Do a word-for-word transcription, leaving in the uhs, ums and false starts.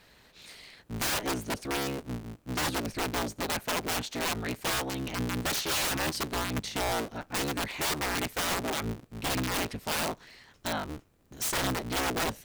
That is the three, those are the three bills that I filed last year. I'm refiling, and then this year I'm also going to, uh, I either have already filed or I'm getting ready to file, um, some that deal with